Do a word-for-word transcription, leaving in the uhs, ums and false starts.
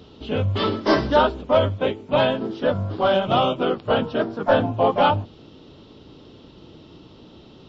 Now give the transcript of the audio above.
Ship, just a perfect friendship when other friendships have been forgot.